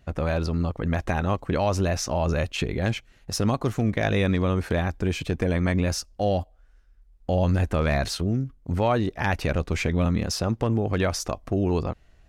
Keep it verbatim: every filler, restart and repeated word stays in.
metaverzumnak, vagy metának, hogy az lesz az egységes. És szerintem akkor fogunk elérni valamiféle áttörés, hogyha tényleg meg lesz a, a metaverzum, vagy átjárhatóság valamilyen szempontból, hogy azt a pólót,